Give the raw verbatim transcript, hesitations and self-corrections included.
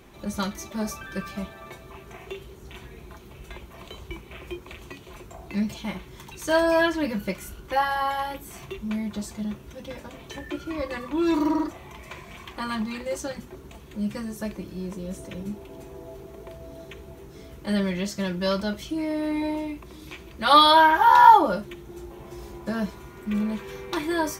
That's not supposed to, okay. Okay, so as we can fix that, we're just gonna put it on top of here and then and I'm doing this one because it's like the easiest thing. And then we're just gonna build up here. No! Ugh. I thought I was